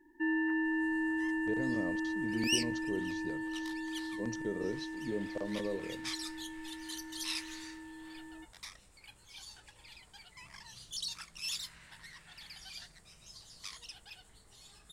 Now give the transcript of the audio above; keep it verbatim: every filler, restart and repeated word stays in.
Eren alts i duien els cabells llargs, bons guerrers i amb fama d'elegants.